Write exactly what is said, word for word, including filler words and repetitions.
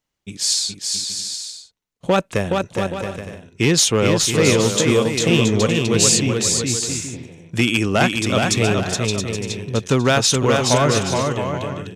What then? What then? What then? Israel, Israel failed to obtain what it was seeking. The elect obtained, but the rest were hardened.